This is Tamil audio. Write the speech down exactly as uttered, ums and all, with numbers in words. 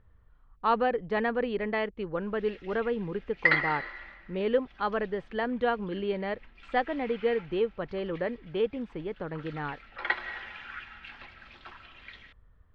அவர் ஜனவரி இரண்டாயிரத்தி ஒன்பதில் உறவை முறித்துக் கொண்டார், மேலும் அவரது ஸ்லம்டாக் மில்லியனர் சக நடிகர் தேவ் படேலுடன் டேட்டிங் செய்யத் தொடங்கினார்.